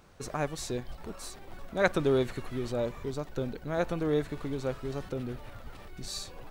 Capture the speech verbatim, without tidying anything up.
Ah, é você. Putz. Não era Thunder Wave que eu queria usar. Eu queria usar Thunder. Não era Thunder Wave que eu queria usar. Eu queria usar Thunder. Isso.